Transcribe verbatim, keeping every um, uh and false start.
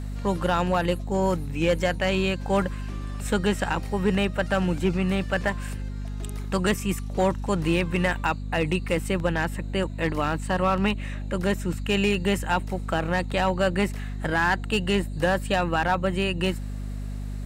Programme वाले को दिया जाता है ये कोड। सो गाइस आपको भी नहीं पता, मुझे भी नहीं पता। तो गाइस इस कोड को दिए बिना आप आईडी कैसे बना सकते हो एडवांस सर्वर में। तो गाइस उसके लिए गाइस आपको करना क्या होगा, गाइस रात के गाइस दस या बारह बजे गाइस